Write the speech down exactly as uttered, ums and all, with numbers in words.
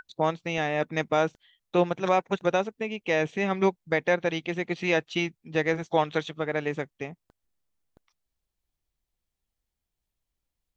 Response नहीं आया है अपने पास। तो मतलब आप कुछ बता सकते हैं कि कैसे हम लोग बेटर तरीके से किसी अच्छी जगह से स्पॉन्सरशिप वगैरह ले सकते हैं।